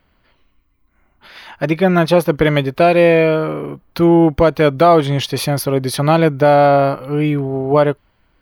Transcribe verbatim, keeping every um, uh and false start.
Adică în această premeditare tu poate adaugi niște sensuri adiționale, dar îi oare